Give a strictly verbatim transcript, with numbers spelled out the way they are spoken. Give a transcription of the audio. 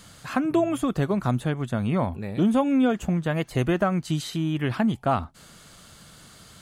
한동수 대검 감찰부장이요. 네. 윤석열 총장의 재배당 지시를 하니까